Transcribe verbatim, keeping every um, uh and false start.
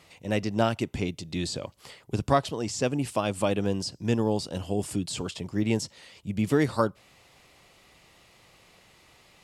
and I did not get paid to do so. With approximately seventy-five vitamins, minerals, and whole food sourced ingredients, you'd be very hard